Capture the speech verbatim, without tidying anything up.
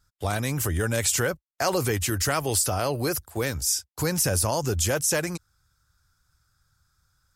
Planning for your next trip? Elevate your travel style with Quince. Quince has all the jet-setting